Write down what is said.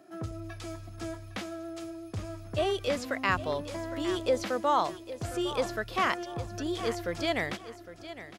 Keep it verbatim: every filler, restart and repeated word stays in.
A is for apple, B is for ball, C is for cat, D is for dinner.